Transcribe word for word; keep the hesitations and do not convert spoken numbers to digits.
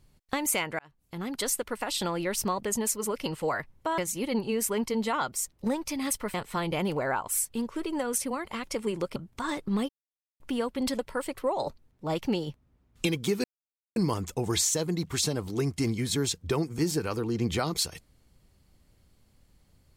I'm Sandra, and I'm just the professional your small business was looking for. But because you didn't use LinkedIn Jobs, LinkedIn has professionals find anywhere else, including those who aren't actively looking but might be open to the perfect role, like me. In a given month, over seventy percent of LinkedIn users don't visit other leading job sites.